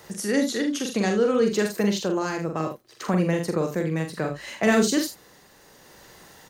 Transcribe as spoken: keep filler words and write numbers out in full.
It's, it's interesting. I literally just finished a live about twenty minutes ago, thirty minutes ago, and I was just